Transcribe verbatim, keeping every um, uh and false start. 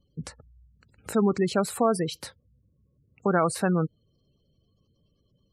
Vermutlich aus Vorsicht oder aus Vernunft.